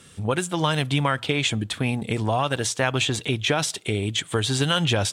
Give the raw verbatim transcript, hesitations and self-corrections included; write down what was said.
What is the line of demarcation between a law that establishes a just age versus an unjust